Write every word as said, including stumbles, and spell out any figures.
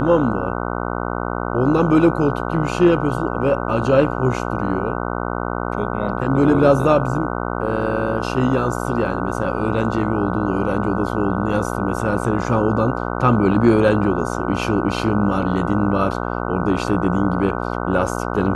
Tamam mı? Ondan böyle koltuk gibi bir şey yapıyorsun ve acayip hoş duruyor. Çok mantıklı. Hem böyle biraz daha bizim ee, şeyi yansıtır yani. Mesela öğrenci evi olduğunu, öğrenci odası olduğunu yansıtır. Mesela senin şu an odan tam böyle bir öğrenci odası. Işığı, ışığın var, ledin var. Orada işte dediğin gibi lastiklerin